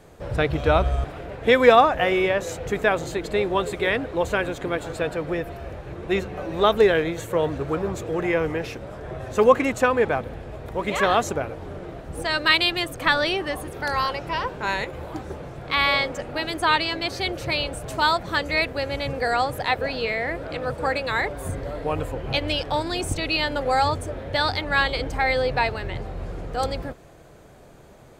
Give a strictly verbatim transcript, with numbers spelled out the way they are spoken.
Thank you, Doug. Here we are, A E S twenty sixteen, once again, Los Angeles Convention Center with these lovely ladies from the Women's Audio Mission. So what can you tell me about it? What can you yeah. tell us about it? So my name is Kelly, this is Veronica. Hi. And Women's Audio Mission trains twelve hundred women and girls every year in recording arts. Wonderful. In the only studio in the world built and run entirely by women. The only